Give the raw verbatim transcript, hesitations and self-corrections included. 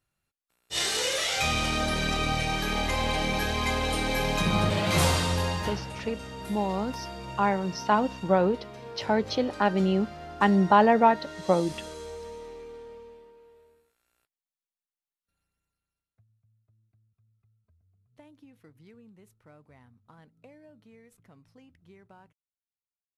The strip malls are on South Road, Churchill Avenue and Ballarat Road. Thank you for viewing this program on AeroGear's Complete Gearbox